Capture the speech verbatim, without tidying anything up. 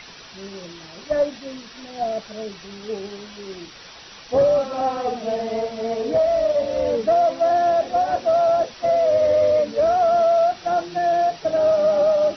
Я пройду, подай